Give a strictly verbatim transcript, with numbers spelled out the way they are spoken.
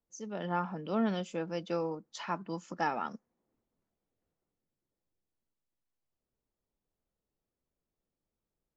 基本上很多人的学费就差不多覆盖完了。